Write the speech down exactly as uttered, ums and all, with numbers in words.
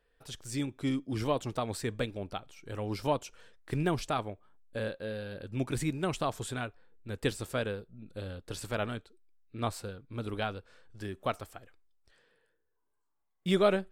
que diziam que os votos não estavam a ser bem contados. Eram os votos que não estavam... A, a, a democracia não estava a funcionar na terça-feira, uh, terça-feira à noite, nossa madrugada de quarta-feira. E agora